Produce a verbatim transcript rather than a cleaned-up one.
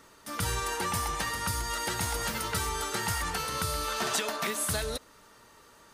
जो फिसल